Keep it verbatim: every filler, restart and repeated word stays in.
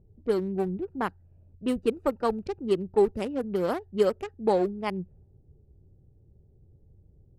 trượng nguồn nước mặt, điều chỉnh phân công trách nhiệm cụ thể hơn nữa giữa các bộ ngành.